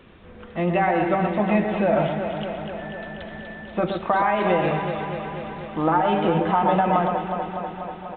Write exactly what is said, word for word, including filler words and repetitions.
And guys, don't forget to subscribe and like and comment on my